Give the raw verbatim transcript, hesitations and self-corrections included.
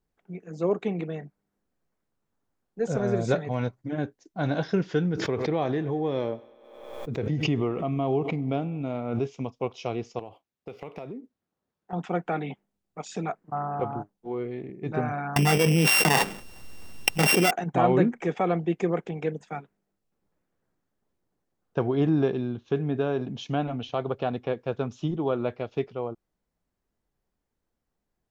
ذا وركينج مان لسه نازل آه لا السنه هو دي. انا سمعت، انا اخر فيلم اتفرجت له عليه اللي هو ذا بي كيبر، اما وركينج مان آه لسه ما اتفرجتش عليه الصراحه. انت اتفرجت عليه؟ انا اتفرجت عليه بس لا ما طب وايه لا الدنيا؟ ما عجبنيش الصراحه. بس لا انت معقول؟ عندك فعلا بي كيبر كان جامد فعلا. طب وايه ال- الفيلم ده اللي- مش معنى مش عاجبك يعني ك- كتمثيل ولا كفكره ولا؟